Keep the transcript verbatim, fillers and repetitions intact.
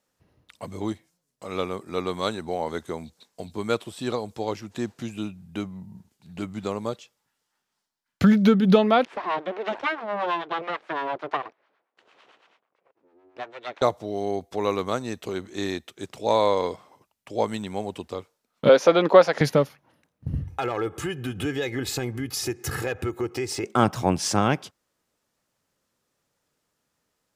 Ah bah oui, l'Allem l'Allemagne, bon avec on on peut mettre aussi on peut rajouter plus de de de buts dans le match? Plus de buts dans le match? Car pour pour l'Allemagne et tr et et trois trois minimum au total. Heu, ça donne quoi ça, Christophe? Alors le plus de deux virgule cinq buts, c'est très peu coté, c'est un trente-cinq.